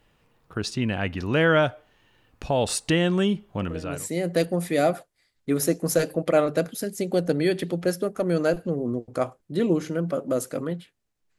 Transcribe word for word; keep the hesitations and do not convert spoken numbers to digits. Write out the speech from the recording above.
Christina Aguilera, Paul Stanley, one of his Mesmo idols. assim, é até confiável. E você consegue comprar ela até por cento e cinquenta mil, é tipo o preço de uma caminhonete no, no carro de luxo, né? ba- Basicamente.